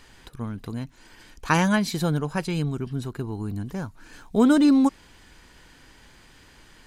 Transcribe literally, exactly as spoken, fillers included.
토론을 통해 다양한 시선으로 화제 인물을 분석해보고 있는데요. 오늘 인물